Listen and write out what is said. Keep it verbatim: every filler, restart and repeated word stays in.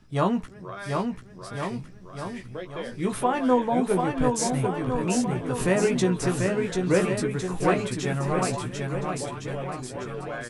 Young, right, young, right, young, young, right young. You find no longer your pet snake, meaning the fairy gentility, ready to bequeath to generate, to generate, to generate.